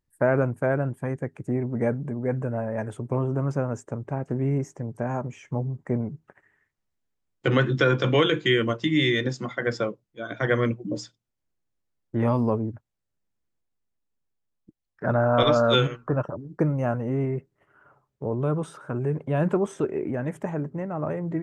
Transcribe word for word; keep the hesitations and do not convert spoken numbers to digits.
فعلا فعلا فايتك كتير بجد بجد. انا يعني سوبرانوس ده مثلا استمتعت بيه استمتاع مش ممكن. طب ما انت، طب بقول لك ايه، ما تيجي نسمع حاجه سوا، يعني حاجه منهم مثلا. يلا بينا. خلاص انا آه، ممكن أخ... ممكن يعني ايه. والله بص خليني يعني انت بص يعني افتح الاتنين على اي ام دي